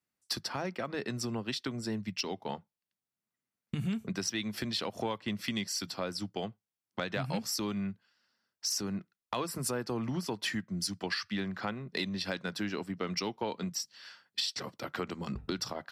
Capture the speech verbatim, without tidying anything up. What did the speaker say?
total gerne in so einer Richtung sehen wie Joker. Mhm. Und deswegen finde ich auch Joaquin Phoenix total super, weil der mhm. auch so ein, so ein Außenseiter-Loser-Typen super spielen kann. Ähnlich halt natürlich auch wie beim Joker. Und ich glaube, da könnte man ultra